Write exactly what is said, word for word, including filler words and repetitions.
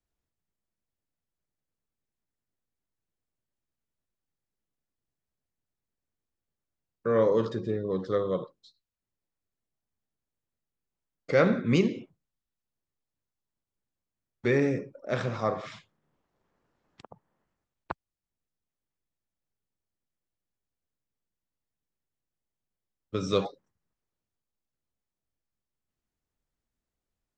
اه قلت تاني، قلت لك غلط. كم مين؟ بآخر حرف. بالظبط.